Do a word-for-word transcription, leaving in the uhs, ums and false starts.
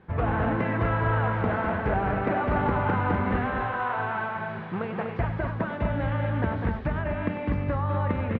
Мы так часто вспоминаем наши старые истории.